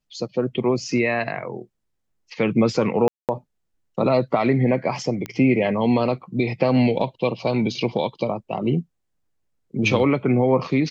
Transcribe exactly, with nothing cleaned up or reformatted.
سافرت روسيا او سافرت مثلا اوروبا، فلا التعليم هناك احسن بكتير. يعني هم هناك بيهتموا اكتر، فاهم، بيصرفوا اكتر على التعليم. مش مم. هقول لك ان هو رخيص،